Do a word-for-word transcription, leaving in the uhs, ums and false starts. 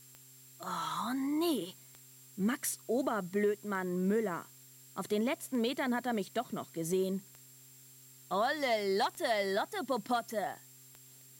Oh, nee. Max Oberblödmann Müller. Auf den letzten Metern hat er mich doch noch gesehen. Olle Lotte, Lotte Popotte.